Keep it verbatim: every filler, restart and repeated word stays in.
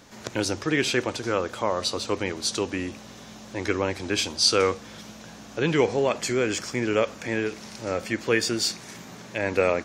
It was in pretty good shape when I took it out of the car, so I was hoping it would still be in good running condition. So I didn't do a whole lot to it. I just cleaned it up, painted it uh, a few places, and uh,